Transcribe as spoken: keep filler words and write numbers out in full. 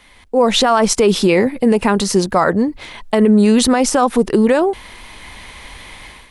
Or shall I stay here, in the Countess's garden, and amuse myself with Udo?"